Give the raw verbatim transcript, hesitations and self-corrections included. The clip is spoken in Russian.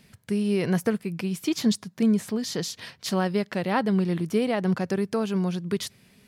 Ты настолько эгоистичен, что ты не слышишь человека рядом или людей рядом, которые тоже, может быть,